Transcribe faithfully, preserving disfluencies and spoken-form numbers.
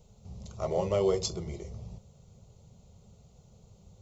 I'm on my way to the meeting.